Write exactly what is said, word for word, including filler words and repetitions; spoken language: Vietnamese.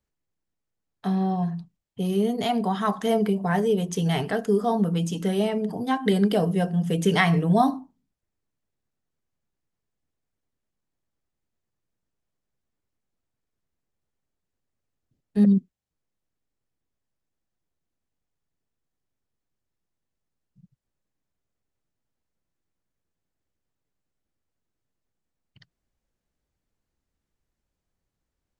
Ờ, thế em có học thêm cái khóa gì về chỉnh ảnh các thứ không? Bởi vì chị thấy em cũng nhắc đến kiểu việc phải chỉnh ảnh đúng không? Ừ.